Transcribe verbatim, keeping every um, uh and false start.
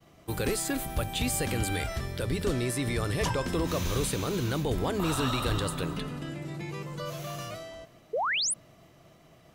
करे सिर्फ पच्चीस सेकंड्स में, तभी तो नेज़िवियन है डॉक्टरों का भरोसेमंद नंबर वन नेज़ल डिकंजस्टेंट।